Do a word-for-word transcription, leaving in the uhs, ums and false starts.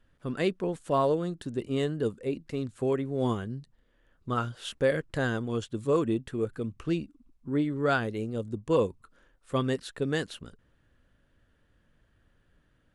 From April following to the end of eighteen forty-one, my spare time was devoted to a complete rewriting of the book from its commencement.